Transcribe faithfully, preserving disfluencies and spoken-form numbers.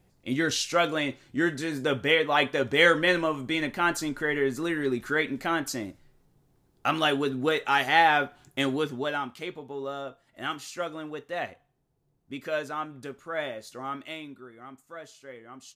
and you're struggling, you're just the bare, like the bare minimum of being a content creator is literally creating content. I'm like, with what I have and with what I'm capable of, and I'm struggling with that because I'm depressed or I'm angry or I'm frustrated or I'm